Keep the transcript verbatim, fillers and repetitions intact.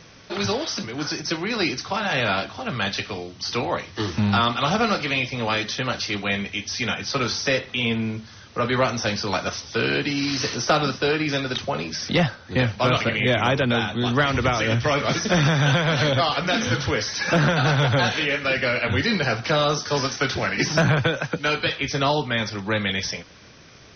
It was awesome. It was. It's a really. It's quite a uh, quite a magical story. Mm-hmm. um, and I hope I'm not giving anything away too much here. When it's you know it's sort of set in. Would I be right in saying sort of like the thirties, at the start of the thirties, end of the twenties? Yeah, yeah. I'm not giving yeah, I don't know. That, roundabout. Yeah. Oh, and that's the twist. At the end, they go, and we didn't have cars because it's the twenties. No, but it's an old man sort of reminiscing.